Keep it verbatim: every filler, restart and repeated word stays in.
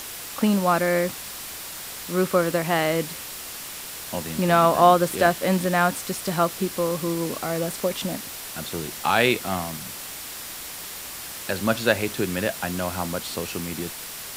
clean water, roof over their head, all the you know, all the stuff, yeah. ins and outs, just to help people who are less fortunate. Absolutely. I, um, as much as I hate to admit it, I know how much social media